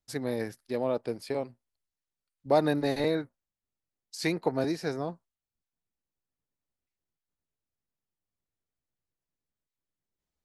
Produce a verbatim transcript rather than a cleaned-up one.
sí me llamó la atención. Van en el cinco, me dices, ¿no?